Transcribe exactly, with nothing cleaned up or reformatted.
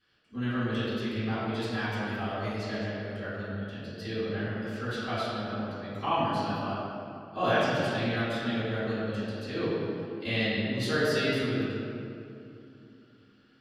Whenever Magenta two came out, we just naturally thought, "Okay, these guys are gonna go directly to Magenta two," and I remember the first customer that went to BigCommerce, and I thought, "Oh, that's interesting, you know, I'm just gonna go directly to Magenta two," and we started seeing some of the